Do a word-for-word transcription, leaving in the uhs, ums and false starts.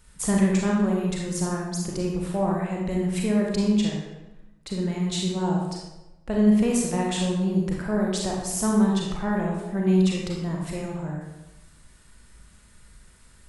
sent her trembling into his arms the day before had been the fear of danger to the man she loved. But in the face of actual need, the courage that was so much a part of her nature did not fail her.